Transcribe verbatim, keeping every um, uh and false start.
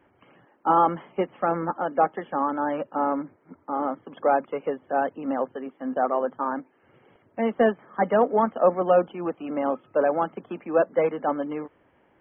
Um, it's from uh, Doctor John. I um, uh, subscribe to his uh, emails that he sends out all the time. And he says, I don't want to overload you with emails, but I want to keep you updated on the new